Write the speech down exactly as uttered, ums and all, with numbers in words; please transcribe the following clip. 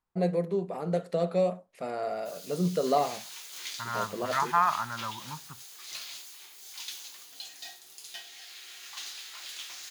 إنك برضه يبقى عندك طاقة، فلازم تطلّعها، أنت أنا هتطلّعها في إيه؟ بصراحة أنا لو نُص